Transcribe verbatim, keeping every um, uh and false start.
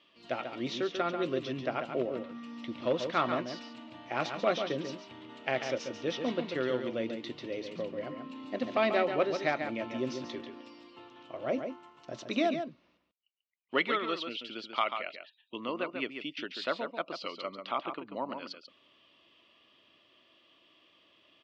dot research on religion dot org to post comments, ask questions, access additional material related to today's program, and to find out what is happening at the Institute. All right, let's begin. Regular listeners to this podcast will know that we have featured several episodes on the topic of Mormonism.